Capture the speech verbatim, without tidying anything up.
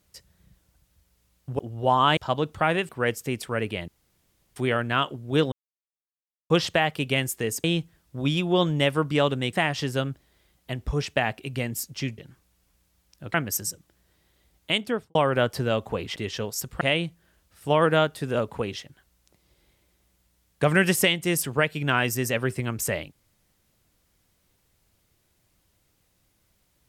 why public-private red states red again. If we are not willing to push back against this, we will never be able to make fascism and push back against Judean supremacism. Enter Florida to the equation. Judicial supremacy. Florida to the equation. Governor DeSantis recognizes everything I'm saying.